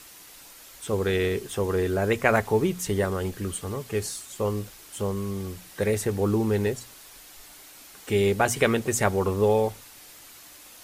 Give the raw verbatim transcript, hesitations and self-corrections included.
sobre, sobre la década COVID, se llama incluso, ¿no? Que es, son, son trece volúmenes que básicamente se abordó